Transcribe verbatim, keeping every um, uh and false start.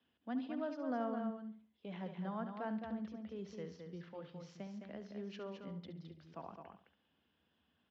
When he was alone, he had not gone twenty paces before he sank as usual into deep thought.